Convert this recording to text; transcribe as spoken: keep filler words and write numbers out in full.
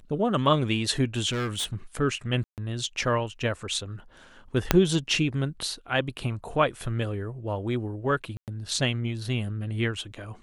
The one among these who deserves first mention is Charles Jefferson, with whose achievements I became quite familiar while we were working in the same museum many years ago.